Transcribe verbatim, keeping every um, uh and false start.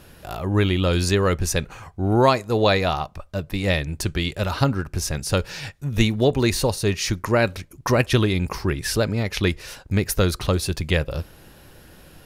uh, really low zero percent right the way up at the end to be at one hundred percent. So the wobbly sausage should grad gradually increase. Let me actually mix those closer together.